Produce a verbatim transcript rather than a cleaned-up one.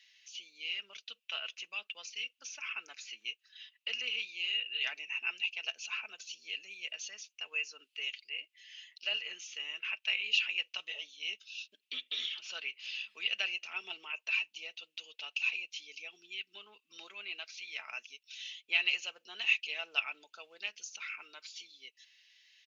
نفسية مرتبطة ارتباط وثيق بالصحة النفسية، اللي هي يعني نحن عم نحكي هلأ صحة نفسية اللي هي أساس التوازن الداخلي للإنسان حتى يعيش حياة طبيعية سوري، ويقدر يتعامل مع التحديات والضغوطات الحياتية اليومية بمرو- بمرونة نفسية عالية. يعني إذا بدنا نحكي هلأ عن مكونات الصحة النفسية